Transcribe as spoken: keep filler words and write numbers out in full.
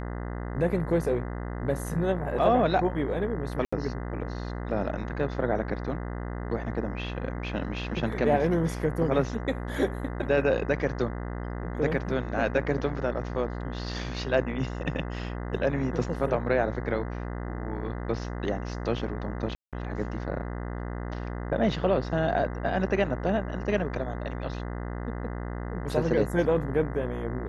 ده كان كويس قوي. بس ان انا اتابع اه لا كومي وانمي مش بحبه خلاص جدا. خلاص، لا لا، انت كده بتتفرج على كرتون، واحنا كده مش مش مش مش هنكمل يعني فيه. انمي مش كرتون خلاص، يعني. ده ده ده كرتون، ده تمام. كرتون آه، ده كرتون بتاع الأطفال، مش مش الأنمي. الأنمي تصنيفات عمرية على فكرة، و- وبس يعني ستاشر و18 الحاجات دي. ف... فماشي خلاص، أنا أنا أتجنب أنا أنا أتجنب الكلام عن الأنمي أصلا. بس على فكره مسلسلات. سايد اوت بجد يعني